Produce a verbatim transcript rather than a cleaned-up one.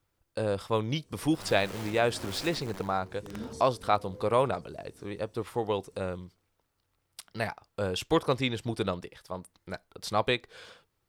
uh, gewoon niet bevoegd zijn om de juiste beslissingen te maken als het gaat om coronabeleid. Je hebt er bijvoorbeeld, um, nou ja, uh, sportkantines moeten dan dicht. Want, nou, dat snap ik.